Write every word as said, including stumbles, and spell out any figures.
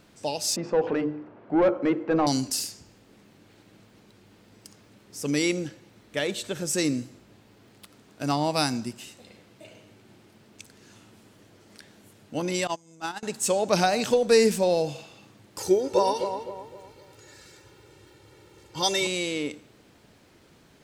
passen so ein bisschen gut miteinander. So mehr im geistlichen Sinn eine Anwendung. Als ich am Montag zu oben heimgekommen bin von Kuba, habe ich